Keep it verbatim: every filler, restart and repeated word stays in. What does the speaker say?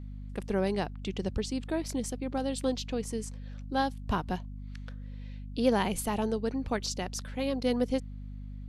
of throwing up due to the perceived grossness of your brother's lunch choices. Love, Papa. Eli sat on the wooden porch steps, crammed in with his